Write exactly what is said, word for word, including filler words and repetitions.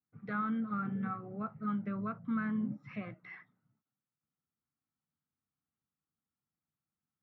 down on, uh, on the workman's head.